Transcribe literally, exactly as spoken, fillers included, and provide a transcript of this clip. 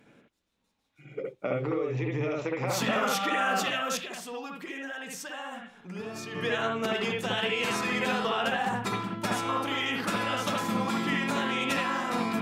Годик для стакана. Девушка, девушка с улыбкой на лице, для тебя на гитаре я сыграл пора. Посмотри хоть разок с улыбкой на меня.